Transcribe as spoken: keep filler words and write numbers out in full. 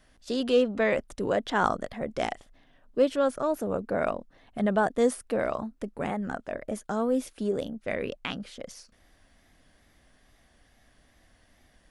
She gave birth to a child at her death, which was also a girl, and about this girl, the grandmother is always feeling very anxious.